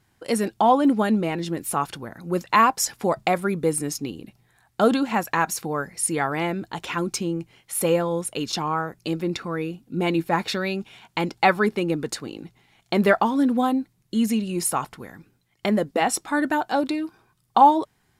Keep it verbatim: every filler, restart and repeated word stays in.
is an all-in-one management software with apps for every business need. Odoo has apps for C R M, accounting, sales, H R, inventory, manufacturing, and everything in between. And they're all in one, easy-to-use software. And the best part about Odoo? All